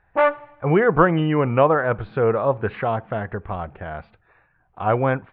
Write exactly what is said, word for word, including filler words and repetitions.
And we are bringing you another episode of the Shock Factor podcast. I went